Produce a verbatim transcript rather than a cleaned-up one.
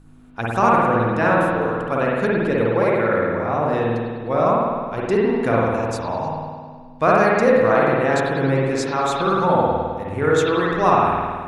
I thought of running down for it, but I couldn't get away very well, and, well, I didn't go, that's all. But I did write and ask her to make this house her home, and here is her reply.